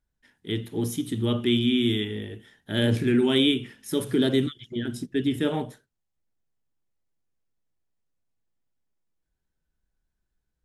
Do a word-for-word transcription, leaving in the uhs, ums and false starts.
Et t- aussi, tu dois payer euh, le loyer. Sauf que la démarche est un petit peu différente.